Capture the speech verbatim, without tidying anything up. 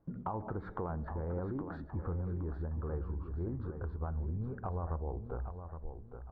Altres clans gaèlics i famílies d'anglesos vells es van unir a la revolta.